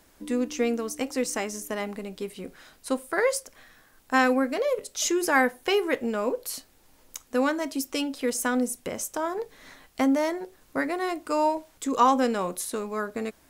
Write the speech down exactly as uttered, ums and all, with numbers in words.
do during those exercises that I'm going to give you. So first, uh, we're going to choose our favorite note, the one that you think your sound is best on, and then we're going to go to all the notes. So we're going to